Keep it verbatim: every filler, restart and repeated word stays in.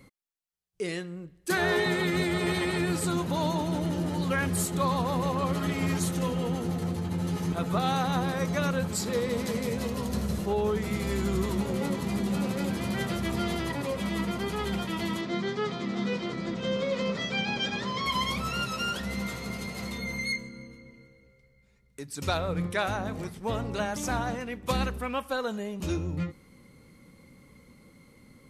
In days of old and stories told, have I got a tale for you? It's about a guy with one glass eye, and he bought it from a fella named Lou.